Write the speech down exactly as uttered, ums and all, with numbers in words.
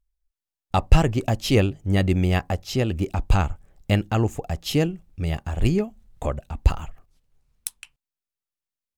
Apar gi achiel nyadi mia achiel gi apar en alufu achiel mia ariyo kod apar.